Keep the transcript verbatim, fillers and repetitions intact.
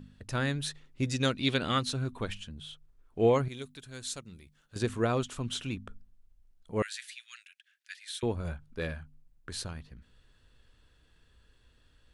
At times he did not even answer her questions, or he looked at her suddenly as if roused from sleep, or as if he wondered that he saw her there beside him.